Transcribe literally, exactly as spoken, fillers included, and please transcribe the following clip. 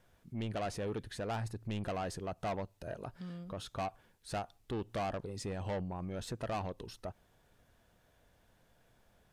minkälaisia yrityksiä lähestyt, minkälaisilla tavoitteilla, mm. koska sä tuut tarviin siihen hommaan myös sitä rahoitusta.